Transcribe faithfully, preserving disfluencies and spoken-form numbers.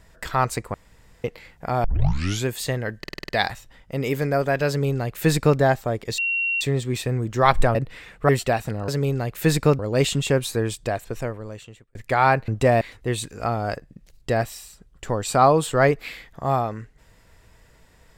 consequence uh, of sin or death. And even though that doesn't mean like physical death, like as soon as we sin, we drop down, there's death in our, doesn't mean like physical relationships, there's death with our relationship with God, and death, there's uh, death to ourselves, right? Um,